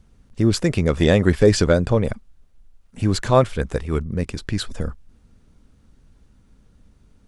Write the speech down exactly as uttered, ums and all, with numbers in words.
He was thinking of the angry face of Antonia. He was confident that he would make his peace with her.